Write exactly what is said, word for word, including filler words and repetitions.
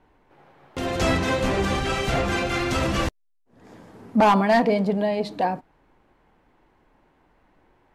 બામણા રેન્જના સ્ટાફ